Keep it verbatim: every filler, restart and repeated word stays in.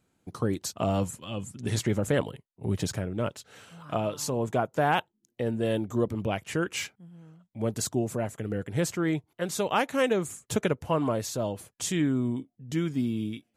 crates of, of the history of our family, which is kind of nuts. Wow. Uh, so I've got that, and then grew up in black church, mm-hmm. went to school for African American history. And so I kind of took it upon myself to do the